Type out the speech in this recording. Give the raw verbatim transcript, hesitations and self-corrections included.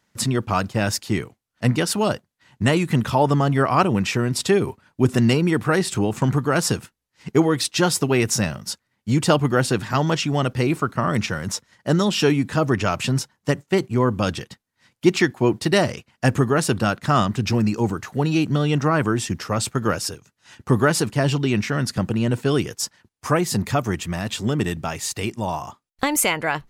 It's in your podcast queue. And guess what? Now you can call them on your auto insurance too with the Name Your Price tool from Progressive. It works just the way it sounds. You tell Progressive how much you want to pay for car insurance, and they'll show you coverage options that fit your budget. Get your quote today at Progressive dot com to join the over twenty-eight million drivers who trust Progressive. Progressive Casualty Insurance Company and Affiliates. Price and coverage match limited by state law. I'm Sandra,